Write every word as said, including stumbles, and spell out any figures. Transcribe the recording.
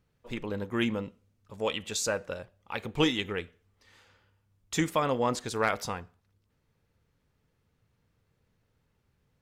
people in agreement of what you've just said there. I completely agree. Two final ones because we're out of time.